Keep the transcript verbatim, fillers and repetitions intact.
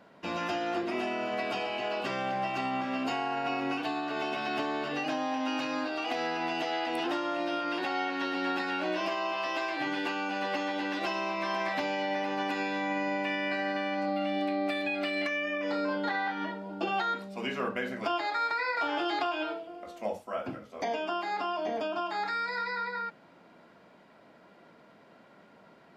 So these are basically, that's twelfth fret kind of stuff.